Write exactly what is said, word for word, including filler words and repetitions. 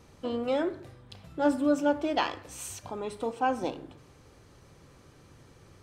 nas duas laterais, como eu estou fazendo.